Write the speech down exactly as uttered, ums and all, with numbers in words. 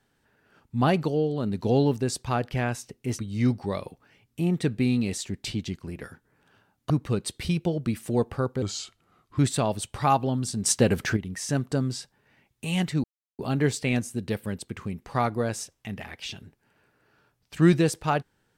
My goal and the goal of this podcast is you grow into being a strategic leader who puts people before purpose, who solves problems instead of treating symptoms, and who understands the difference between progress and action. Through this podcast,